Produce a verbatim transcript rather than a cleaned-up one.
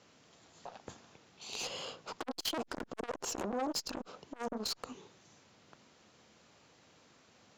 включи корпорация монстров на русском